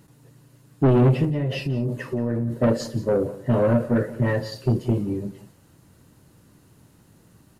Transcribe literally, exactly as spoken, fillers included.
The International Touring Festival, however, has continued.